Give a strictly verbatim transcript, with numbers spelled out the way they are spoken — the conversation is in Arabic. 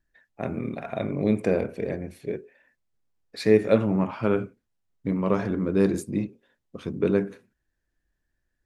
عن عن وأنت في يعني في شايف أنه مرحلة من مراحل المدارس دي، واخد بالك؟